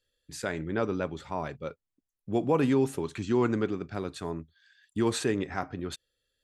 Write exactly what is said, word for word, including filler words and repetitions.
insane. We know the level's high, but what what are your thoughts? Because you're in the middle of the peloton, you're seeing it happen. You're